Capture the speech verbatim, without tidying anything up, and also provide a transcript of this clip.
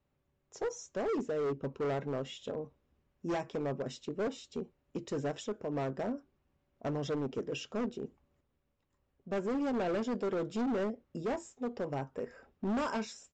Co stoi za jej popularnością? Jakie ma właściwości? I czy zawsze pomaga? A może niekiedy szkodzi? Bazylia należy do rodziny jasnotowatych. Ma aż